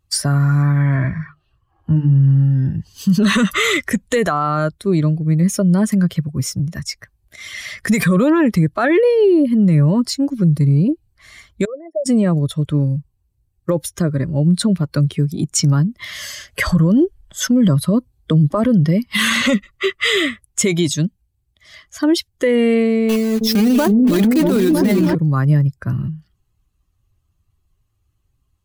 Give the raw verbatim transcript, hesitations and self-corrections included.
쌀, 음, 그때 나도 이런 고민을 했었나 생각해보고 있습니다, 지금. 근데 결혼을 되게 빨리 했네요, 친구분들이. 연애 사진이야 뭐 저도 럽스타그램 엄청 봤던 기억이 있지만 결혼? 스물여섯? 너무 빠른데? 제 기준. 삼십 대 중반? 뭐 이렇게도 요즘에는 결혼 많이 하니까.